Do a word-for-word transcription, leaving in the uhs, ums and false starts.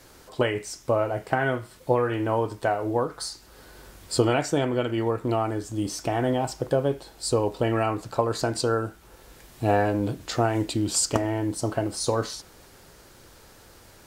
plates, but I kind of already know that that works. So the next thing I'm going to be working on is the scanning aspect of it. So playing around with the color sensor and trying to scan some kind of source.